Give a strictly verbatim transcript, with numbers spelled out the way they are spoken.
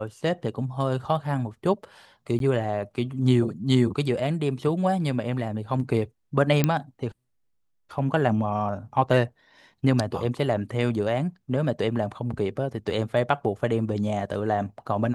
Sếp thì cũng hơi khó khăn một chút, kiểu như là kiểu nhiều nhiều cái dự án đem xuống quá nhưng mà em làm thì không kịp. Bên em á thì không có làm ờ, o tê, nhưng mà tụi Ờ. em sẽ làm theo dự án. Nếu mà tụi em làm không kịp á thì tụi em phải bắt buộc phải đem về nhà tự làm. Còn bên